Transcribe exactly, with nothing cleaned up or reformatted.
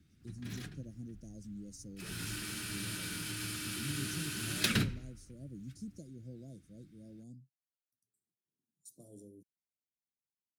if you just put one hundred thousand U S soldiers, you would change all your lives forever. You keep that your whole life, right? You're L one? Expires every